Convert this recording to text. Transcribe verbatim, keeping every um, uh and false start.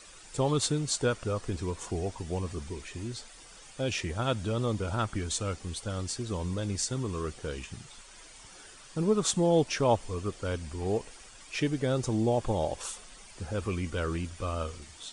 Thomasin stepped up into a fork of one of the bushes, as she had done under happier circumstances on many similar occasions, and with a small chopper that they'd brought, she began to lop off the heavily buried boughs.